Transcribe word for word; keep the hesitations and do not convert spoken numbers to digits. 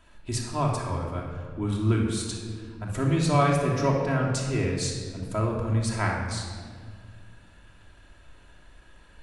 His heart, however, was loosed, and from his eyes there dropped down tears and fell upon his hands.